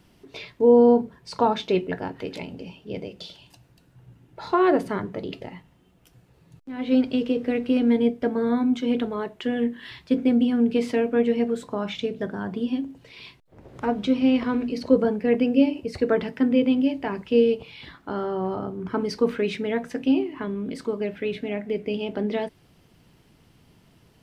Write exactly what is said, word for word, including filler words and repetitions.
वो scotch tape लगाते जाएंगे। ये देखिए बहुत आसान तरीका है। नाज़रीन एक एक करके मैंने तमाम जो है टमाटर जितने भी हैं उनके सर पर जो है वो स्कॉच टेप लगा दी है। अब जो है हम इसको बंद कर देंगे, इसके ऊपर ढक्कन दे देंगे ताकि हम इसको फ्रिज में रख सकें। हम इसको अगर फ्रिज में रख देते हैं पंद्रह